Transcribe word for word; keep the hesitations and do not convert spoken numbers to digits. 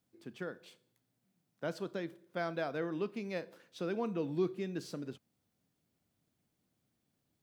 to church. That's what they found out. They were looking at, so they wanted to look into some of this.